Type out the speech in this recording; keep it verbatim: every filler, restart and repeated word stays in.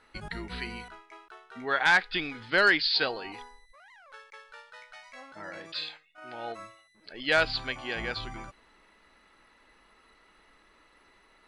Goofy. We're acting very silly. Alright. Well, yes, Mickey, I guess we can